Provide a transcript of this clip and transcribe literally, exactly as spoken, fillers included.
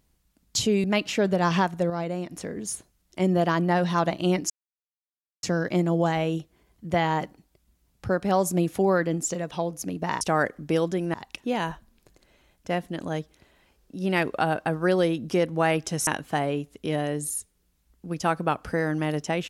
to make sure that I have the right answers and that I know how to answer in a way that propels me forward instead of holds me back. Start building that. Yeah, definitely. You know, a, a really good way to start faith is we talk about prayer and meditation.